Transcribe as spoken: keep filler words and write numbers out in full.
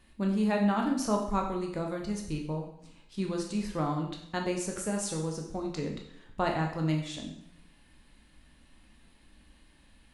When he had not himself properly governed his people, he was dethroned, and a successor was appointed by acclamation.